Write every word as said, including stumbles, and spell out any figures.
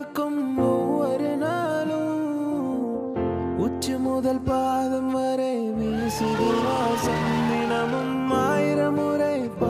ஒவ்வொரு நாளும் உச்சி முதல் பாதம் வரை வீசுகிறார். தினமும் ஆயிரம் முறை